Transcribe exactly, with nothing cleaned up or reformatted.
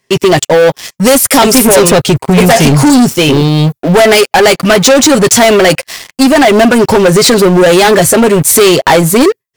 anything at all. This comes from it's a Kikuyu it's thing. A Kikuyu thing. Mm. When I like majority of the time, like even I remember in conversations when we were younger, somebody would say, as in,